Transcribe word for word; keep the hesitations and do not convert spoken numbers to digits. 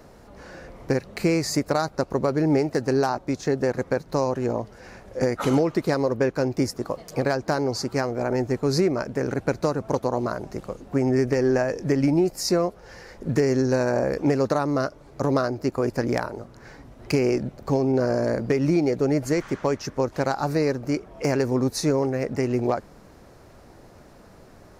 perché si tratta probabilmente dell'apice del repertorio eh, che molti chiamano belcantistico, in realtà non si chiama veramente così, ma del repertorio protoromantico, quindi del, dell'inizio del melodramma romantico italiano, che con eh, Bellini e Donizetti poi ci porterà a Verdi e all'evoluzione dei linguaggi.